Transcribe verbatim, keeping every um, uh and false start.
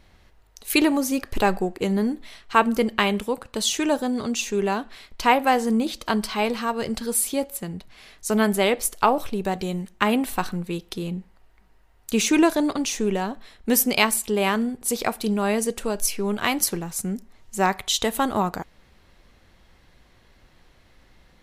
Viele MusikpädagogInnen haben den Eindruck, dass Schülerinnen und Schüler teilweise nicht an Teilhabe interessiert sind, sondern selbst auch lieber den einfachen Weg gehen. Die Schülerinnen und Schüler müssen erst lernen, sich auf die neue Situation einzulassen, sagt Stefan Orger.